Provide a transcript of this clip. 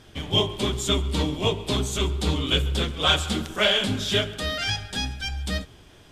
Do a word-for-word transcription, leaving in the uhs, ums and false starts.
Whoop-woot-suku, whoop-woot-suku, lift a glass to friendship.